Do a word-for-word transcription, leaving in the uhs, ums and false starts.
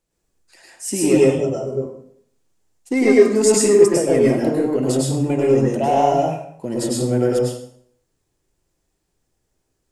Sí, Sí, es es verdad. Pero sí, yo, sí, yo yo sí creo que siento que está está bien, bien, ¿no? Yo ¿no? creo que Con, con con esos esos números números de de entrada, entrada, con con esos esos números números